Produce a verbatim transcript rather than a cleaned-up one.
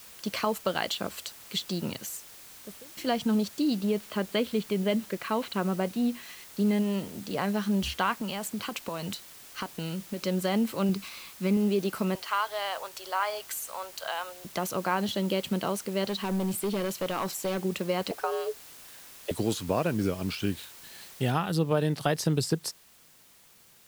die Kaufbereitschaft gestiegen ist. Das sind vielleicht noch nicht die, die jetzt tatsächlich den Senf gekauft haben, aber die, die, einen, die einfach einen starken ersten Touchpoint hatten mit dem Senf. Und wenn wir die Kommentare und die Likes und ähm, das organische Engagement ausgewertet haben, bin ich sicher, dass wir da auf sehr gute Werte kommen. Wie groß war denn dieser Anstieg? Ja, also bei den dreizehn bis siebzehn